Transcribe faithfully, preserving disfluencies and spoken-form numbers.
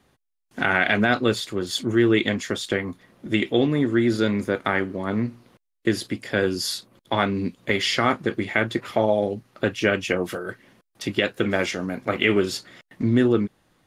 Uh, and that list was really interesting. The only reason that I won is because on a shot that we had to call a judge over to get the measurement, like it was millimeters